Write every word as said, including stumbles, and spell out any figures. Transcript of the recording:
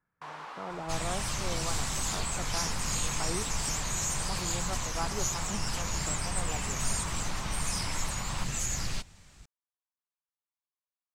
Pero la verdad es que, bueno, sabes que acá en mi país estamos viviendo hace varios años una situación en la que